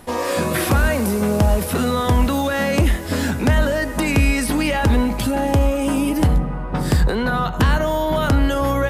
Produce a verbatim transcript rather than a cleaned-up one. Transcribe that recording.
Finding life along the way, melodies we haven't played. No, I don't want no